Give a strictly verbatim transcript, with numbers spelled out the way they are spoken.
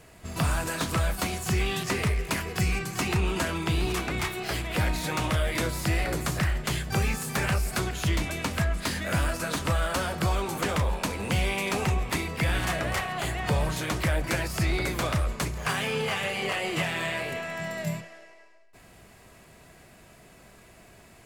Подошла фитиль, ты динамит, как же мое сердце быстро стучит. Разожгла огонь в нем, не убегай. Боже, как красиво ты, ай-яй-яй-яй.